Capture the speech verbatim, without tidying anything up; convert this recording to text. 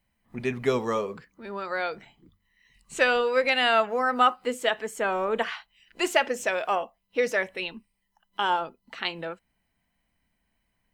We did go rogue. We went rogue. So we're going to warm up this episode. This episode, oh, here's our theme. Uh, kind of.